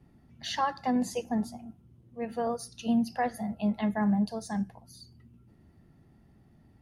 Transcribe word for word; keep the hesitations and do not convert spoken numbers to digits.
Shotgun sequencing reveals genes present in environmental samples.